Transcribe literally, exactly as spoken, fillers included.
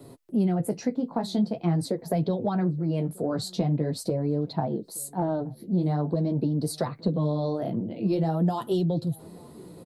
you know, it's a tricky question to answer because I don't want to reinforce gender stereotypes of, you know, women being distractible and, you know, not able to